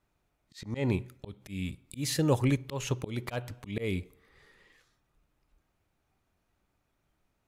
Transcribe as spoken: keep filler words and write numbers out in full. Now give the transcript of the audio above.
σημαίνει ότι ή σε ενοχλεί τόσο πολύ κάτι που λέει